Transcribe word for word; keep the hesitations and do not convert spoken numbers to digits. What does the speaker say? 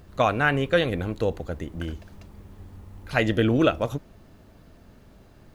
ก่อนหน้านี้ก็ยังเห็นทำตัวปกติดีใครจะไปรู้ล่ะว่าเขา